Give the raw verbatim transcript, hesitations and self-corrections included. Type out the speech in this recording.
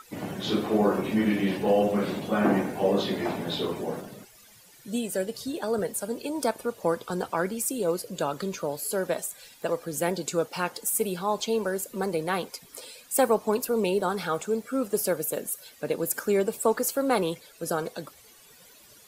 support and community involvement in planning, policy making, and so forth. These are the key elements of an in-depth report on the R D C O's dog control service that were presented to a packed City Hall chambers Monday night. Several points were made on how to improve the services, but it was clear the focus for many was on